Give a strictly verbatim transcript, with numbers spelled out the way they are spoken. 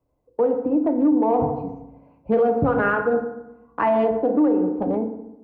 oitenta mil mortes relacionadas a essa doença, né?